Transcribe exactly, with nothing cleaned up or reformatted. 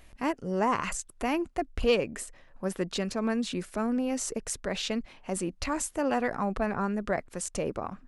"At last, thank the pigs," was the gentleman's euphonious expression as he tossed the letter open on the breakfast table.